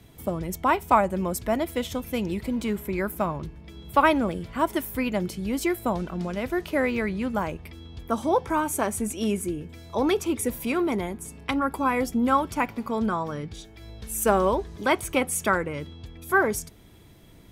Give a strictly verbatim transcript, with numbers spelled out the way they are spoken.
Phone is by far the most beneficial thing you can do for your phone. Finally, have the freedom to use your phone on whatever carrier you like. The whole process is easy, only takes a few minutes, and requires no technical knowledge. So, let's get started. First,